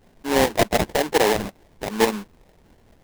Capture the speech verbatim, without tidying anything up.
de capacitación, pero bueno, también